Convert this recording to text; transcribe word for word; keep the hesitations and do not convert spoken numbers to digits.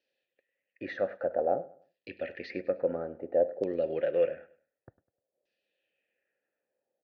I Softcatalà hi participa com a entitat col·laboradora.